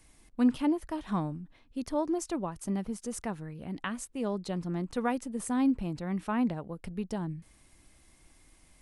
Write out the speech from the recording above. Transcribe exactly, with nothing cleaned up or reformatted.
When Kenneth got home, he told Mister Watson of his discovery and asked the old gentleman to write to the sign painter and find out what could be done.